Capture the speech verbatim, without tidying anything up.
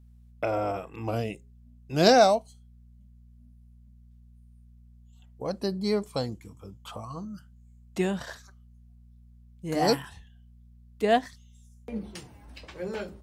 Uh, my now, what did you think of it, Tom? Duh. Yeah. Good? Duh.